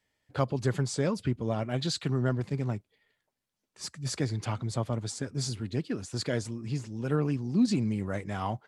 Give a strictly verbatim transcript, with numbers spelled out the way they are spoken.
a couple different salespeople out. And I just can remember thinking like, this, this guy's gonna talk himself out of a sale. This is ridiculous. This guy's, he's literally losing me right now